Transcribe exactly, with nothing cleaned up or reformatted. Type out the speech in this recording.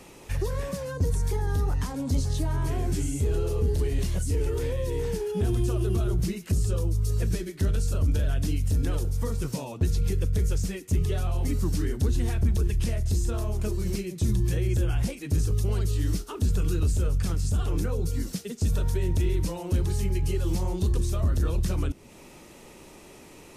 I'm just trying to see if you're ready. Now we talked about a week or so, and baby girl, there's something that I need to know. First of all, did you get the pics I sent to y'all? Be for real, was you happy with the cat you saw? Cause we meet in two days and I hate to disappoint you. I'm just a little self-conscious, I don't know you. It's just I've been dead wrong and we seem to get along. Look, I'm sorry girl, I'm coming